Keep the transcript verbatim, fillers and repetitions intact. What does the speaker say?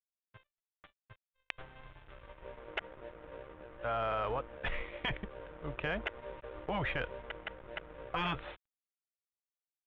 Uh, what? Okay. Oh shit. Oh, that's